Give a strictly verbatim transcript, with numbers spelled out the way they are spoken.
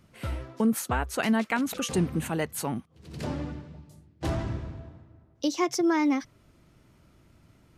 Und zwar zu einer ganz bestimmten Verletzung. Ich hatte mal nach